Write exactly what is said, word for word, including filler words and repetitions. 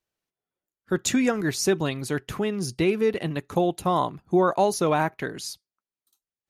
Her two younger siblings are twins David and Nicole Thom, who are also actors.